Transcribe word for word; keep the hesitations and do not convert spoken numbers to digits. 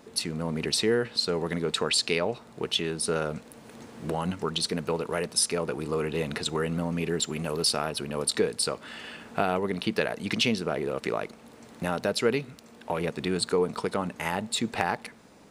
two millimeters here. So we're going to go to our scale, which is uh, one. We're just going to build it right at the scale that we loaded in because we're in millimeters. We know the size. We know it's good. So uh, we're going to keep that at. You can change the value though if you like. Now that that's ready, all you have to do is go and click on Add to Pack.